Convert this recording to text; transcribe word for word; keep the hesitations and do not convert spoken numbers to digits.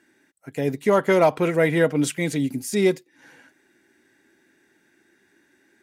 Okay, the Q R code, I'll put it right here up on the screen so you can see it.